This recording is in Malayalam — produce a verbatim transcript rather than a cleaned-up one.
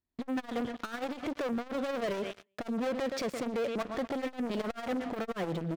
എന്നാലും ആയിരത്തി തൊണ്ണൂറുകൾ വരെ കമ്പ്യൂട്ടർ ചെസ്സിന്റെ മൊത്തത്തിലുള്ള നിലവാരം കുറവായിരുന്നു.